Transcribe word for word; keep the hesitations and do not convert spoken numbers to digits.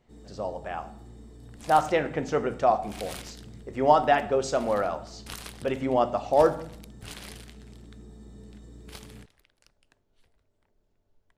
is all about. It's not standard conservative talking points. If you want that, go somewhere else. But if you want the hard